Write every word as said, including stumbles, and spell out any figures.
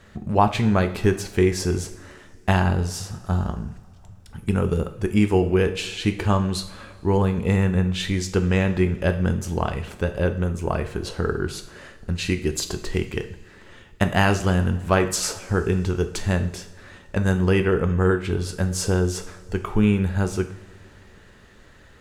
watching my kids' faces as, um, you know, the, the evil witch, she comes rolling in and she's demanding Edmund's life, that Edmund's life is hers and she gets to take it. And Aslan invites her into the tent and then later emerges and says the queen has a